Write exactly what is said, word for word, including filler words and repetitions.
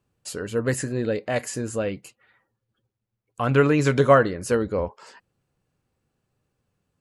Are basically like X's like underlings or the Guardians. There we go.